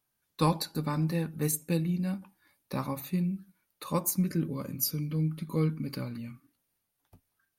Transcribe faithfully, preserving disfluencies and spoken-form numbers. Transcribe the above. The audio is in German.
Dort gewann der Westberliner daraufhin trotz Mittelohrentzündung die Goldmedaille.